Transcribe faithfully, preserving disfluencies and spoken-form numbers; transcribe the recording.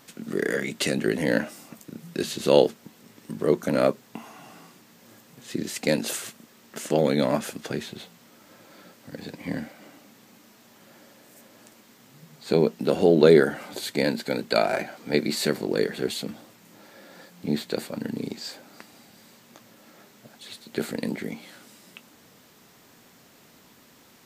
very tender in here. This is all broken up. See the skin's f falling off in places. Where is it here? So the whole layer of skin's going to die. Maybe several layers. There's some new stuff underneath. That's just a different injury.